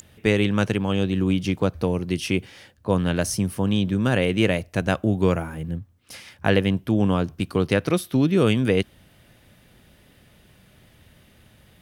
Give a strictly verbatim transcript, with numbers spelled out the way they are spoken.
per il matrimonio di Luigi quattordici con la Symphonie du Marais diretta da Ugo Rein. Alle ventuno al Piccolo Teatro Studio invece